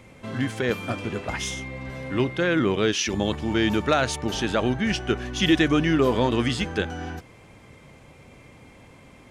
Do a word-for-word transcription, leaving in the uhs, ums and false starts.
lui faire un peu de place. L'hôtel aurait sûrement trouvé une place pour César Auguste s'il était venu leur rendre visite.